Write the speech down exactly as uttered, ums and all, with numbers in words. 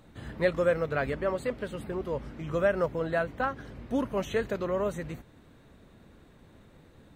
Nel governo Draghi abbiamo sempre sostenuto il governo con lealtà, pur con scelte dolorose e difficili.